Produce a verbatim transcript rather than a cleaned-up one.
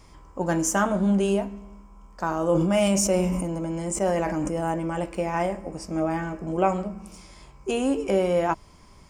Organizamos un día cada dos meses, en dependencia de la cantidad de animales que haya o que se me vayan acumulando, y eh,